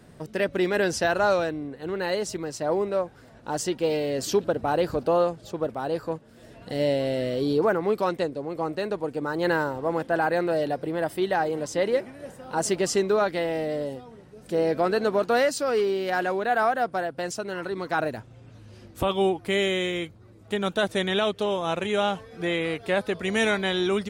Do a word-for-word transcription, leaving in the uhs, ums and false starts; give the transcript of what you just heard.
Los tres primeros encerrados en, en una décima de segundo, así que súper parejo todo, súper parejo. Eh, y bueno, muy contento, muy contento porque mañana vamos a estar largando de la primera fila ahí en la serie, así que sin duda que, que contento por todo eso y a laburar ahora para, pensando en el ritmo de carrera. Facu, ¿qué, qué notaste en el auto arriba? De quedaste primero en el último